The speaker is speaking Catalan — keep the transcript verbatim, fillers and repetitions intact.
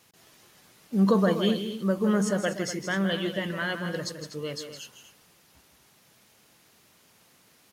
Un cop allí, va començar a participar en la lluita armada contra els portuguesos.